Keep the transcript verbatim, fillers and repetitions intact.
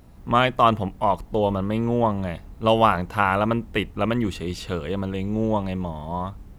ไม่ตอนผมออกตัวมันไม่ง่วงไงระหว่างทางแล้วมันติดแล้วมันอยู่เฉยๆมันเลยง่วงไงหมอ